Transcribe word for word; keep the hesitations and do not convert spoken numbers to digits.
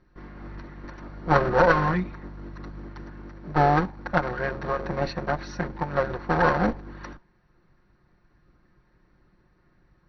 والاي دوت انا لغاية دلوقتي ماشي نفس الجملة اللي فوق اهو